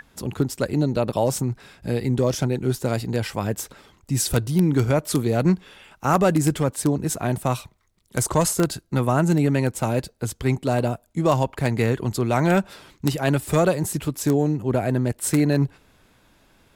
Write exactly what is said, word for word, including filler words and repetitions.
und KünstlerInnen da draußen äh, in Deutschland, in Österreich, in der Schweiz, die es verdienen, gehört zu werden. Aber die Situation ist einfach, es kostet eine wahnsinnige Menge Zeit, es bringt leider überhaupt kein Geld und solange nicht eine Förderinstitution oder eine Mäzenin